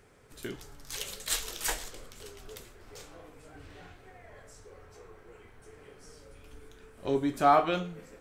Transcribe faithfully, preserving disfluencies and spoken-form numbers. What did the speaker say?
Two. Obi Toppin.